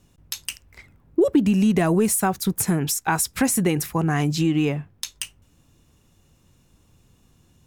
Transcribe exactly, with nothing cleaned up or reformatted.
Who be the leader wey serve two terms as president for Nigeria?